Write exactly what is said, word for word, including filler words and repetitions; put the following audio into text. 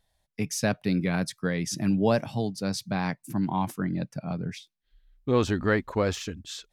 accepting God's grace, and what holds us back from offering it to others? Those are great questions.